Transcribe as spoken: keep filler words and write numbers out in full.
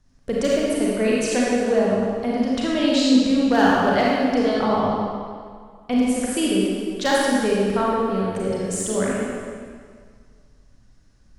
But Dickens had great strength of will and a determination to do well whatever he did at all, and he succeeded just as David Copperfield did in the story.